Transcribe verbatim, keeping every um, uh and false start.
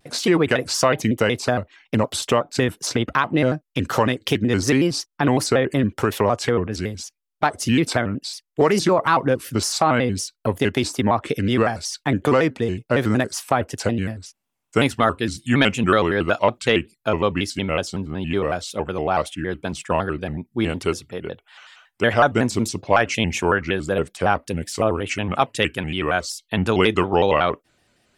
Next year, we get exciting data in obstructive sleep apnea, in chronic kidney disease, and also in peripheral arterial disease. Back to you, Terence. What is your outlook for the size of the obesity market in the U S and globally over the next five to ten years? Thanks, Mark. As you mentioned earlier, the uptake of obesity medicines in the U S over the last year has been stronger than we anticipated. There have been some supply chain shortages that have tapped an acceleration in uptake in the U S and delayed the rollout